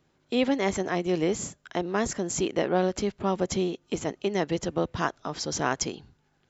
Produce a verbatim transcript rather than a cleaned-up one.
Even as an idealist I must concede that relative poverty is an inevitable part of society.